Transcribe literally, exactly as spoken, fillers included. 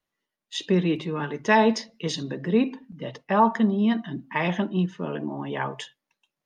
Spiritualiteit is in begryp dêr't elkenien in eigen ynfulling oan jout.